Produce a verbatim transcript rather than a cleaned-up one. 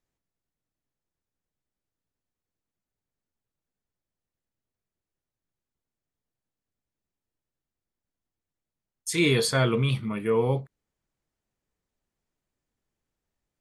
Sí, o sea, lo mismo. Yo